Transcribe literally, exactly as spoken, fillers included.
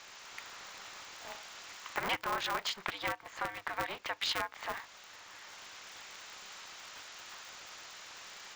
Мне тоже очень приятно с вами говорить, общаться.